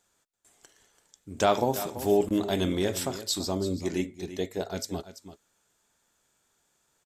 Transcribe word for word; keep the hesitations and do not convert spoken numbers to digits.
Darauf wurden eine mehrfach zusammengelegte Decke als